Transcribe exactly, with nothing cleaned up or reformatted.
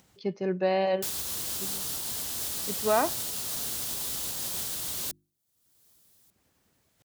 kettlebell. Et toi?